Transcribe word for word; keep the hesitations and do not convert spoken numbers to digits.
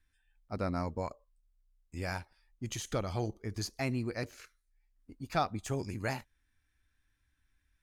I don't know, but yeah, you just got to hope if there's any, if you can't be totally wrecked.